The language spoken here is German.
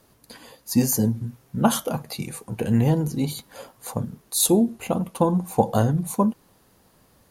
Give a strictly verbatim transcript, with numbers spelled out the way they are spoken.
Sie sind nachtaktiv und ernähren sich von Zooplankton, vor allem von